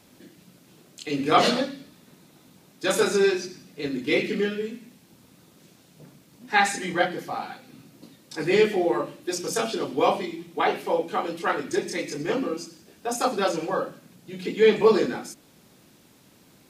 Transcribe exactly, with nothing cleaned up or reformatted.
in government, just as it is in the gay community, has to be rectified. And therefore, this perception of wealthy white folk coming trying to dictate to members, that stuff doesn't work. You, can, you ain't bullying us.